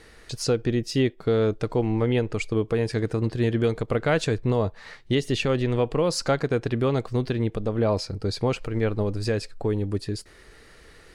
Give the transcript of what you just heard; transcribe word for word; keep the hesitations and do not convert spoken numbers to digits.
Хочется перейти к такому моменту, чтобы понять, как это внутренне ребенка прокачивать, но есть еще один вопрос, как этот ребенок внутренне подавлялся. То есть можешь примерно вот взять какой-нибудь из...